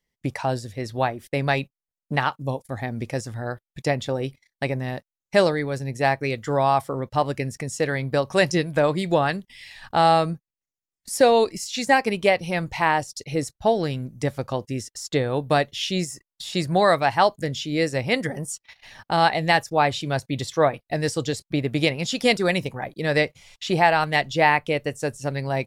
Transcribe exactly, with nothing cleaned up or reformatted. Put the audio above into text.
because of his wife. They might not vote for him because of her, potentially. Like in the Hillary wasn't exactly a draw for Republicans considering Bill Clinton, though he won. Um, so she's not going to get him past his polling difficulties, Stu, but she's she's more of a help than she is a hindrance. Uh, and that's why she must be destroyed. And this will just be the beginning. And she can't do anything right. You know, that she had on that jacket that said something like,